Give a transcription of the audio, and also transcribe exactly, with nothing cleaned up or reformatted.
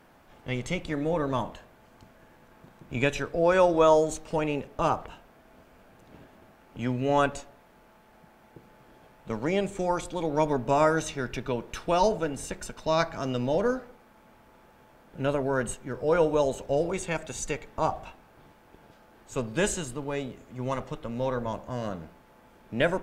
Now you take your motor mount. You got your oil wells pointing up. You want the reinforced little rubber bars here to go twelve and six o'clock on the motor. In other words, your oil wells always have to stick up. So this is the way you want to put the motor mount on. Never